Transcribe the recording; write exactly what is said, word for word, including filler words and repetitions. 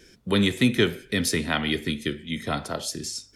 When you think of M C Hammer, you think of You Can't Touch This.